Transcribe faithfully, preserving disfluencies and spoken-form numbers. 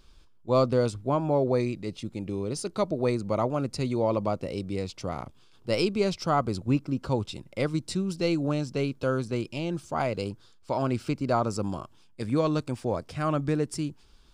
Well, there's one more way that you can do it. It's a couple ways, but I want to tell you all about the A B S Tribe. The A B S Tribe is weekly coaching every Tuesday, Wednesday, Thursday, and Friday for only fifty dollars a month. If you are looking for accountability,